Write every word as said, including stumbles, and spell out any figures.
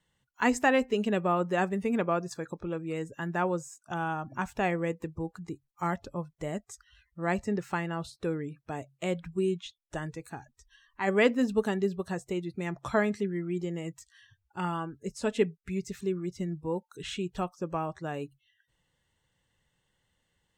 I started thinking about the, I've been thinking about this for a couple of years, and that was um, after I read the book, The Art of Death, Writing the Final Story by Edwidge Danticat. I read this book and this book has stayed with me. I'm currently rereading it. Um, it's such a beautifully written book. She talks about like